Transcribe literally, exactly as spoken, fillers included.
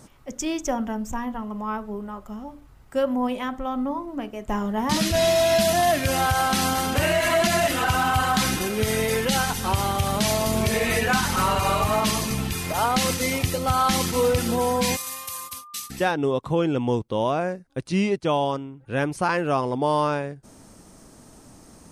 Chỉ chọn làm sai rằng là mọi vụ nó có cơ môi áp lo nón mấy cái tàu ra cha nụ khôi là một tuổi chỉ chọn làm sai rằng là mọi